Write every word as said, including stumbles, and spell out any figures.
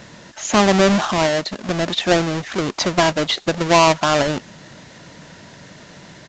Saladin hired the Mediterranean fleet to ravage the Loire Valley.